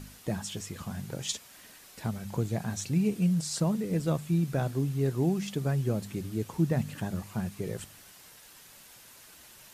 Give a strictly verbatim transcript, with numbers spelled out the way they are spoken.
دسترسی خواهند داشت. تمرکز اصلی این سال اضافی بر روی رشد و یادگیری کودک قرار خواهد گرفت.